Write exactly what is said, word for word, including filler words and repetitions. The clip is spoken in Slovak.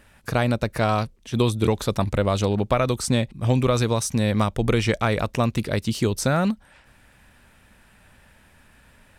krajina taká, že dosť drog sa tam preváža, lebo paradoxne Honduras je vlastne, má pobrežie aj Atlantik, aj Tichý oceán.